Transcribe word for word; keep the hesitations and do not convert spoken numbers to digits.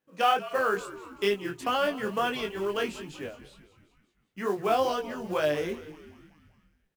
God first in your time, your money, and your relationships, you're well on your way